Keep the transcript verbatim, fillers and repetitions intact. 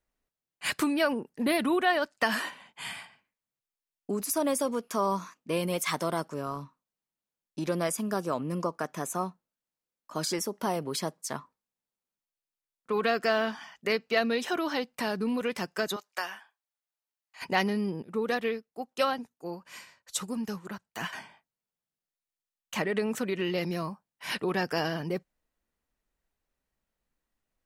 분명 내 로라였다. 우주선에서부터 내내 자더라고요. 일어날 생각이 없는 것 같아서 거실 소파에 모셨죠. 로라가 내 뺨을 혀로 핥아 눈물을 닦아줬다. 나는 로라를 꼭 껴안고 조금 더 울었다. 갸르릉 소리를 내며 로라가 내